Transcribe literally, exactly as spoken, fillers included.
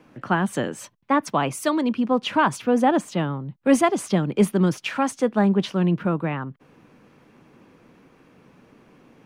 classes. That's why so many people trust Rosetta Stone. Rosetta Stone is the most trusted language learning program.